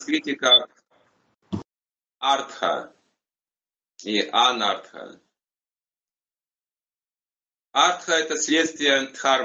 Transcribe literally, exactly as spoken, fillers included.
критика артха и анартха. Артха — это следствие дхармы.